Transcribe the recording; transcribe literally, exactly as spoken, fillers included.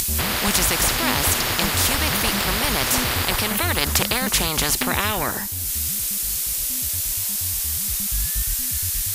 which is expressed in cubic feet per minute and converted to air changes per hour.